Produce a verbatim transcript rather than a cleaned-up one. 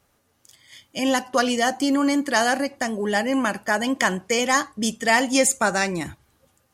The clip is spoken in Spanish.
En la actualidad tiene una entrada rectangular enmarcada en cantera, vitral y espadaña.